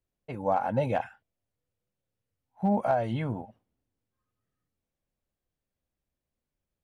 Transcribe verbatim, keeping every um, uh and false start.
Waa aniga. Who are you?